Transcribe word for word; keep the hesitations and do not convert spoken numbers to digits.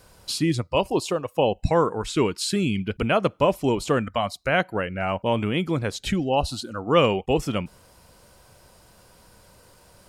season, Buffalo's starting to fall apart, or so it seemed, but now that Buffalo is starting to bounce back right now, while New England has two losses in a row, both of them